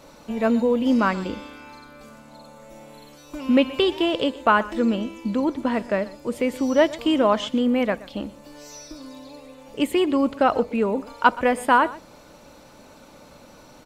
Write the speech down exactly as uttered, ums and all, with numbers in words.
रंगोली मांडे। मिट्टी के एक पात्र में दूध भरकर उसे सूरज की रोशनी में रखें। इसी दूध का उपयोग अप्रसाद